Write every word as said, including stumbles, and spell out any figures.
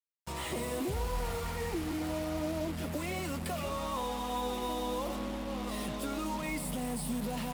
And on we'll go through the wastelands, through the